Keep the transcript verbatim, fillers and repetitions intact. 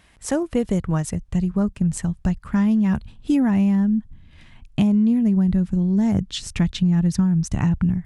So vivid was it that he woke himself by crying out, "Here I am," and nearly went over the ledge, stretching out his arms to Abner.